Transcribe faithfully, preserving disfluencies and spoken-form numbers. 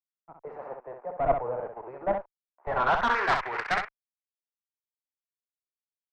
esa sentencia para poder recurrirla. Se nos da también la puerta